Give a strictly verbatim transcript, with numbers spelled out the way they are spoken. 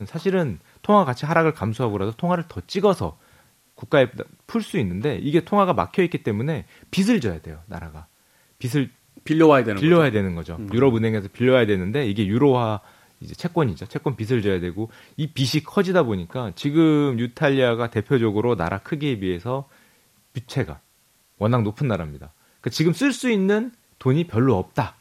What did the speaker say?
사실은 통화 가치 하락을 감수하고라도 통화를 더 찍어서 국가에 풀 수 있는데 이게 통화가 막혀 있기 때문에 빚을 져야 돼요. 나라가 빚을 빌려와야 되는 빌려와야 거죠. 되는 거죠. 음. 유럽은행에서 빌려와야 되는데 이게 유로화 이제 채권이죠. 채권 빚을 져야 되고 이 빚이 커지다 보니까 지금 이탈리아가 대표적으로 나라 크기에 비해서 부채가 워낙 높은 나라입니다. 그러니까 지금 쓸 수 있는 돈이 별로 없다.